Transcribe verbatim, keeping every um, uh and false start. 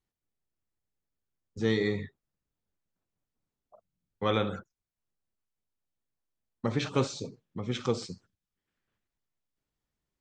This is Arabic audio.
زي ايه؟ ولا انا. مفيش قصه، مفيش قصه.